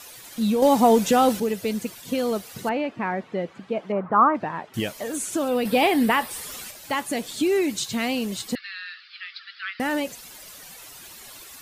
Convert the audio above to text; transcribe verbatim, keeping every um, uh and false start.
your whole job would have been to kill a player character to get their die back. Yep. So again, that's that's a huge change to the, you know, to the dynamics.